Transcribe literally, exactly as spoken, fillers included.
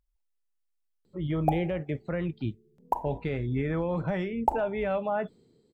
You need a different की। Okay ये वो गाइस, अभी हम आज